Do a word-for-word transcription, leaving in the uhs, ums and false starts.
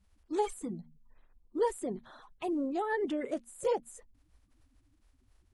Listen, listen, and yonder it sits.